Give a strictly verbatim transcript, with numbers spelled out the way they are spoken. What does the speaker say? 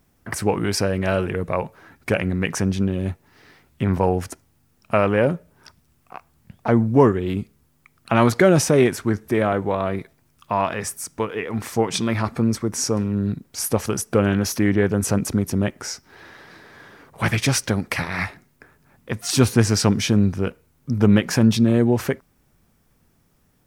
back to what we were saying earlier about getting a mix engineer involved earlier, I worry, and I was going to say it's with D I Y artists, but it unfortunately happens with some stuff that's done in a studio then sent to me to mix, where they just don't care. It's just this assumption that the mix engineer will fix.